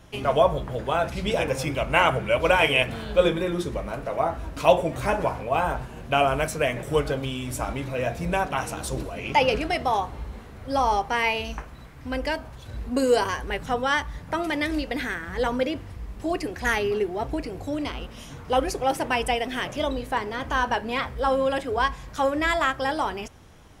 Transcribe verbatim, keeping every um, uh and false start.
แต่ว่าผมผมว่าพี่พี่อาจจะชินกับหน้าผมแล้วก็ได้ไงก็เลยไม่ได้รู้สึกแบบนั้นแต่ว่าเขาคงคาดหวังว่าดารานักแสดงควรจะมีสามีภรรยาที่หน้าตาสะสวยแต่อย่างที่ใบบอกหล่อไปมันก็เบื่อหมายความว่าต้องมานั่งมีปัญหาเราไม่ได้พูดถึงใครหรือว่าพูดถึงคู่ไหนเรารู้สึกเราสบายใจต่างหากที่เรามีแฟนหน้าตาแบบเนี้ยเราเราถือว่าเขาน่ารักและหล่อใน